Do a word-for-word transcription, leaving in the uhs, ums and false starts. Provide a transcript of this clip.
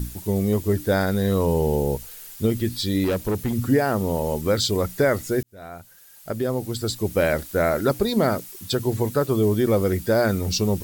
con un mio coetaneo, noi che ci appropinquiamo verso la terza età, abbiamo questa scoperta. La prima ci ha confortato, devo dire la verità, non sono